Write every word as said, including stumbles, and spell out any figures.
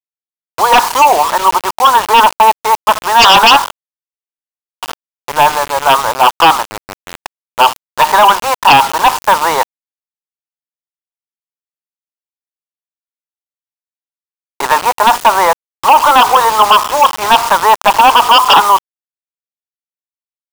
ويحكوهم انه بده يكون الفيروس هيك بس بناء على الارقام. لكن لو لقيتها بنفس الريت اذا لقيت نفس الريت ممكن اقول انه مضبوط في نفس الريت، لكن انا بتوقع انه